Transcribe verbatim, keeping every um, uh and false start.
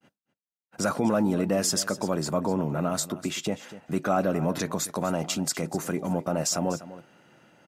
Zachumlaní lidé se skakovali z vagónů na nástupiště, vykládali modře kostkované čínské kufry omotané samolepkou